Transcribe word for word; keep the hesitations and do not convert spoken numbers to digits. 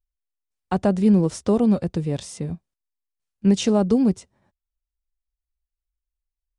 Отодвинула в сторону эту версию. Начала думать,